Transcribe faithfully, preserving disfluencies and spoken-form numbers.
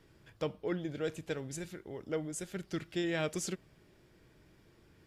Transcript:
طب قول لي دلوقتي، انت لو مسافر لو مسافر تركيا هتصرف